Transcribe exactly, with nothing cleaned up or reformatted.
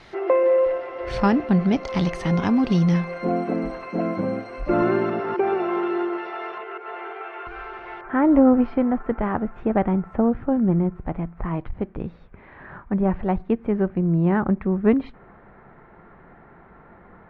Von und mit Alexandra Molina. Hallo, wie schön, dass du da bist, hier bei deinen Soulful Minutes, bei der Zeit für dich. Und ja, vielleicht geht es dir so wie mir und du wünschst